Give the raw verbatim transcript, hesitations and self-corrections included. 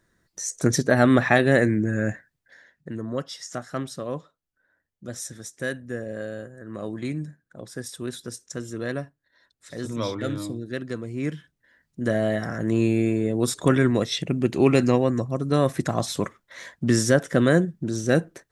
بس انت نسيت اهم حاجة، ان ان الماتش الساعة خمسة اه بس في استاد آه، المقاولين او استاد السويس، وده استاد زبالة في استاد عز المقاولين الشمس اه. ومن غير جماهير. ده يعني بص، كل المؤشرات بتقول ان هو النهاردة في تعثر، بالذات كمان بالذات